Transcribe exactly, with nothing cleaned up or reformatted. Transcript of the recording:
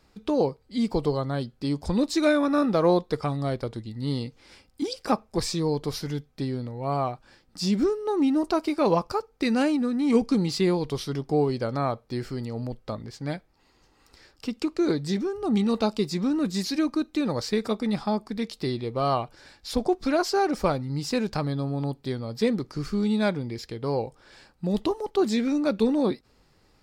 といいことがないっていうこの違いは何だろうって考えた時に、いい格好しようとするっていうのは自分の身の丈が分かってないのによく見せようとする行為だなっていうふうに思ったんですね。結局自分の身の丈、自分の実力っていうのが正確に把握できていれば、そこプラスアルファに見せるためのものっていうのは全部工夫になるんですけど、もともと自分がどの